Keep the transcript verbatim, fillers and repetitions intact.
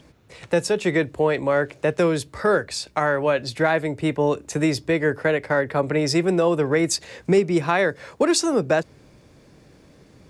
That's such a good point, Mark, that those perks are what's driving people to these bigger credit card companies, even though the rates may be higher. What are some of the best